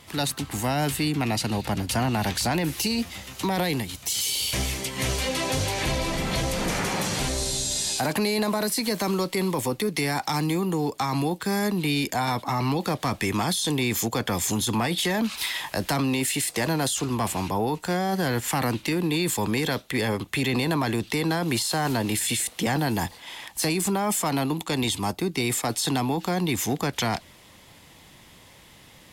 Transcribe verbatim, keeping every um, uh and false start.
plasitoko vavy manasanao mpanajana araka izany amin'ity maraina ity. Araka ny nambarantsika tamin'ny lohatenim-baovao teo dia anio no amoaka ny amoaka Pabemaso ny vokatra vonjimaika tamin'ny fifidianana solombavam-bahoaka farany teo ny Vaomera pirenena maleo tena misahana ny fifidianana. Tsaivona fa nanomboka ny zoma teo dia efa tsy namoaka ny vokatra